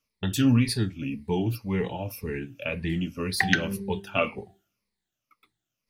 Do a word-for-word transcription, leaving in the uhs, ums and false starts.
Until recently both were offered at the University of Otago.